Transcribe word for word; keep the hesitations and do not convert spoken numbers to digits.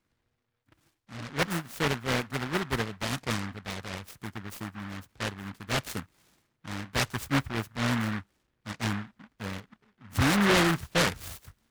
Uh, let me sort of uh, give a little bit of a background about our speaker this evening as part of the introduction. Uh, Doctor Smith was born in, uh, on uh, January first,